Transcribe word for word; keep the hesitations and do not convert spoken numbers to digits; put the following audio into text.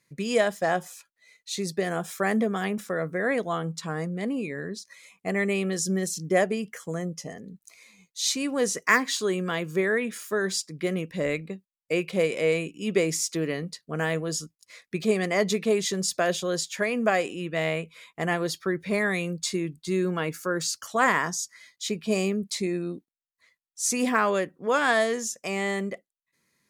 B F F. She's been a friend of mine for a very long time, many years, and her name is Miss Debbie Clinton. She was actually my very first guinea pig, aka eBay student, when I was became an education specialist trained by eBay, and I was preparing to do my first class. She came to see how it was, and